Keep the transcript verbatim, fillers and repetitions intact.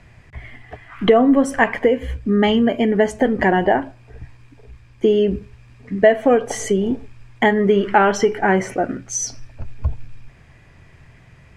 Dome was active mainly in Western Canada, the Beaufort Sea and the Arctic Islands.